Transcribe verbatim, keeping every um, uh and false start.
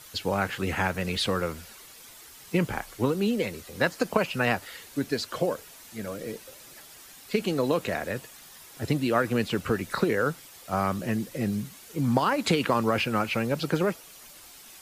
this will actually have any sort of impact. Will it mean anything? That's the question I have with this court. You know, it, taking a look at it, I think the arguments are pretty clear. Um, and, and my take on Russia not showing up is because Russia